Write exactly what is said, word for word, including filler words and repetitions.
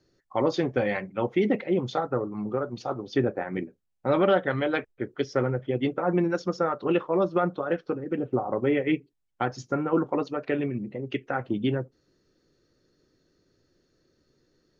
خلاص انت يعني لو في ايدك اي مساعده ولا مجرد مساعده بسيطه تعملها. انا بره اكمل لك القصه اللي انا فيها دي. انت قاعد من الناس مثلا هتقول لي خلاص بقى انتوا عرفتوا العيب اللي في العربيه ايه، هتستنى اقول له خلاص بقى كلم الميكانيكي بتاعك يجي لك.